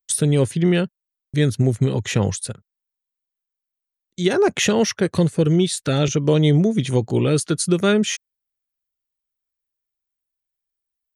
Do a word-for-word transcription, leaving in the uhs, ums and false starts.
Co nie o filmie, więc mówmy o książce. Ja na książkę Konformista, żeby o niej mówić w ogóle, zdecydowałem się